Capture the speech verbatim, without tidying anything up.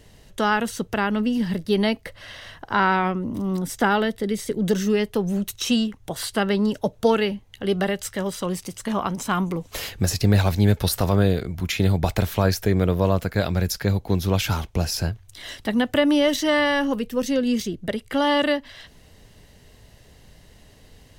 Tvár sopránových hrdinek a stále tedy si udržuje to vůdčí postavení opory libereckého solistického ansámblu. Mezi těmi hlavními postavami Pucciniho Butterfly jste jmenovala také amerického konzula Sharplesse. Tak na premiéře ho vytvořil Jiří Brikler.